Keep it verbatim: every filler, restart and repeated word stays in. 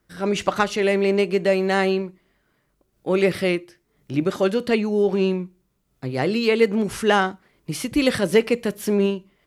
המשפחה שלהם לנגד העיניים הולכת. לי בכל זאת היו הורים, היה לי ילד מופלא, ניסיתי לחזק את עצמי,